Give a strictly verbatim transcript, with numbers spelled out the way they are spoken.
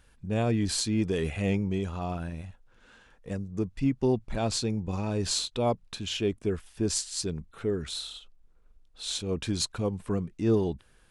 Now you see they hang me high, and the people passing by stop to shake their fists and curse. So 'tis come from ill